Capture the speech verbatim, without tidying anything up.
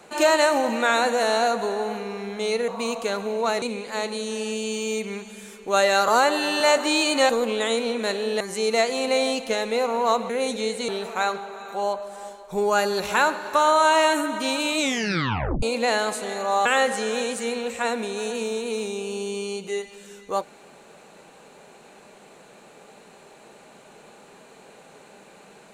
لهم عذاب من ربك هو أليم ويرى الذين العلم الذي إليك من رب رجز الحق هو الحق ويهدي إلى صراط العزيز الحميد.